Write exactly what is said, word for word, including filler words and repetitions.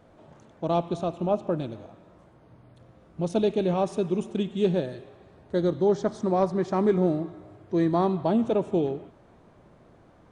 और आपके साथ नमाज पढ़ने लगा। मसले के लिहाज से दुरुस्त तरीक़ ये है कि अगर दो शख्स नमाज में शामिल हों तो इमाम बाईं तरफ हो